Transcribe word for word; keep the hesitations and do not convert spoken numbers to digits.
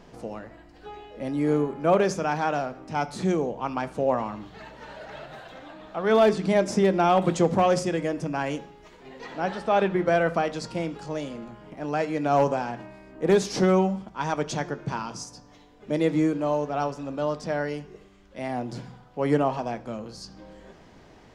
for. And you noticed that I had a tattoo on my forearm. I realize you can't see it now, but you'll probably see it again tonight. And I just thought it'd be better if I just came clean and let you know that it is true, I have a checkered past. Many of you know that I was in the military, and, well, you know how that goes.